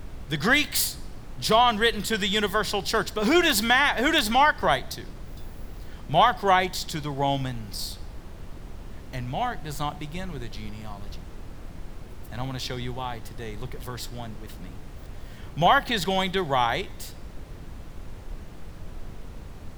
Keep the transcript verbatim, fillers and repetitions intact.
The Greeks, John written to the universal church. But who does, Ma- who does Mark write to? Mark writes to the Romans. And Mark does not begin with a genealogy. And I want to show you why today. Look at verse one with me. Mark is going to write